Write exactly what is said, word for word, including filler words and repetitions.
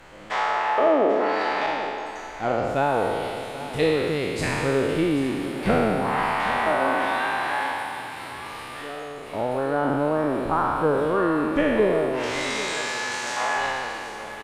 Out of five, two, three, all around the way,